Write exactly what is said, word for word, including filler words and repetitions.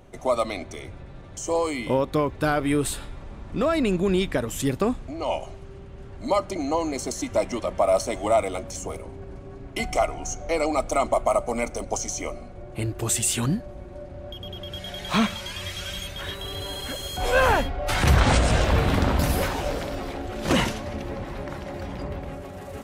Adecuadamente. Soy... Otto Octavius. No hay ningún Icarus, ¿cierto? No. Martin no necesita ayuda para asegurar el antisuero. Icarus era una trampa para ponerte en posición. ¿En posición? ¡Ah!